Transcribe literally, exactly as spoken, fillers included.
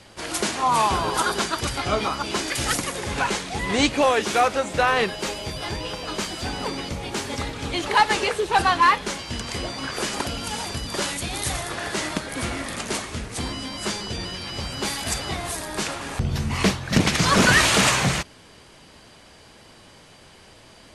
Oh. Hör mal. Nico, ich glaube, das ist dein. Ich komme, gehst du schon mal ran?